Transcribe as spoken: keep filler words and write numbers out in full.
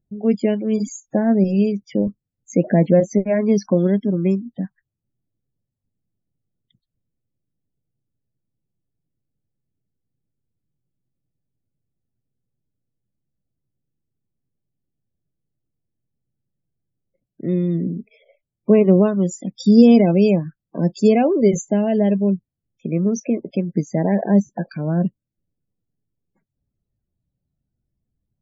Congo ya no está, de hecho, se cayó hace años con una tormenta. Mm, bueno, vamos, aquí era, vea, aquí era donde estaba el árbol. Tenemos que, que empezar a, a, a cavar.